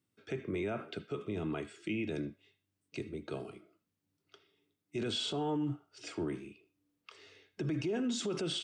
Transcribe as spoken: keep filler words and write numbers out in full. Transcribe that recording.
pick me up, to put me on my feet and get me going. It is Psalm three that begins with a